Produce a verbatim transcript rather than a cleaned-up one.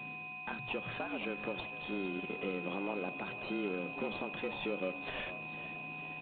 Arthur Farge, pour ce qui est vraiment la partie euh, concentrée sur... Euh,